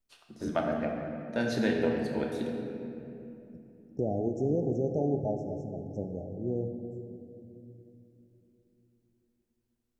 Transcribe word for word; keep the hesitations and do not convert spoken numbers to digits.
其实蛮难讲的。但是现在移动也是个问题了。对啊，我觉得我觉得动物保险是蛮重要的，因为